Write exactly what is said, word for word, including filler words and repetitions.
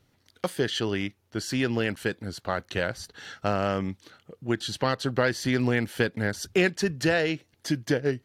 officially the Sea and Land Fitness podcast, um, which is sponsored by Sea and Land Fitness. And today, today,